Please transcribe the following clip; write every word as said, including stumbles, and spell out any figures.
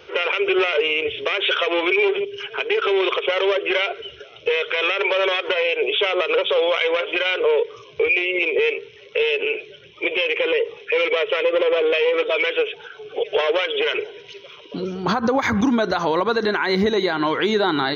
alxamdulilah isbaasha qaboobin haddii qabowda khasaaro waa jira qeelaan badan oo hadda insha allah naga soo wacay waa jiraan oo leeyihiin mideeda kale hebel baasaan hebel baa hebel baa meeshaas waa waa jiraan hadda wax gurmad ah oo labada dhinac ay helayaan oo ciidan